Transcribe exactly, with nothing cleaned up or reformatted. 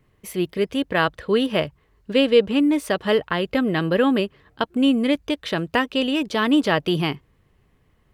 स्वीकृति प्राप्त हुई है, वे विभिन्न सफल आइटम नंबरों में अपनी नृत्य क्षमता के लिए जानी जाती हैं।